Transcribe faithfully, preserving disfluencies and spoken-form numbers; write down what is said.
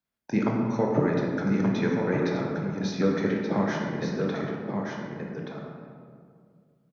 The unincorporated community of Oreta is located partially in the town.